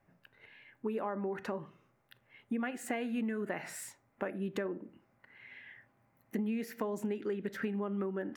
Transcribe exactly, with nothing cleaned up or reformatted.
We are mortal. You might say you know this, but you don't. The news falls neatly between one moment